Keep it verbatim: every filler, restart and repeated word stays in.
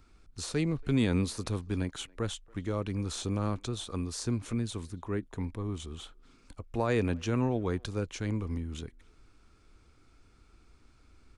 The same opinions that have been expressed regarding the sonatas and the symphonies of the great composers apply in a general way to their chamber music.